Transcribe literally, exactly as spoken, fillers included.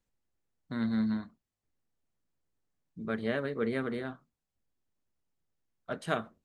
हम्म हम्म हम्म। बढ़िया है भाई, बढ़िया बढ़िया। अच्छा।